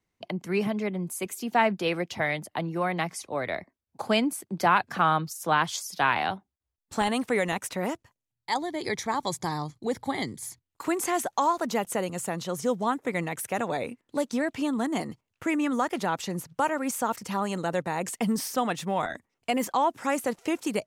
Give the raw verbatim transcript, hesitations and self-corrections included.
and three sixty-five day returns on your next order. Quince.com slash style. Planning for your next trip? Elevate your travel style with Quince. Quince has all the jet-setting essentials you'll want for your next getaway, like European linen, premium luggage options, buttery soft Italian leather bags, and so much more. And is all priced at fifty to